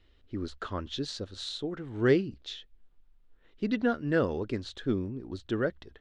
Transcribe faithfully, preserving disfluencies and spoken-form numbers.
He was conscious of a sort of rage. He did not know against whom it was directed.